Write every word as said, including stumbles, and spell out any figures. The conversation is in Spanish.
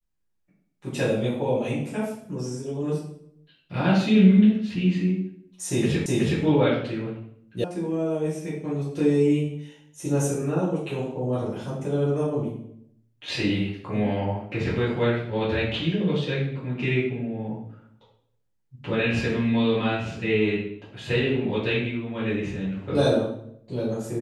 Pucha, también juego a Minecraft, no sé si lo conoces. Ah, sí, el Minecraft, sí, sí. Sí, Ese, sí. ese juego harto igual. Ya igual a veces cuando estoy ahí sin hacer nada, porque es un juego más relajante, la verdad, para mí. Sí, como que se puede jugar o tranquilo o si alguien como quiere como ponerse en un modo más eh, serio como, o técnico como le dicen en el juego. Claro, claro, sí.